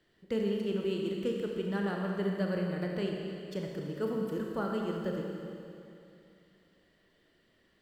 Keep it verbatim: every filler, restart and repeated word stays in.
ட்விட்டரில் என்னுடைய இருக்கைக்கு பின்னால் அமர்ந்திருந்தவரின் நடத்தை எனக்கு மிகவும் வெறுப்பாக இருந்தது.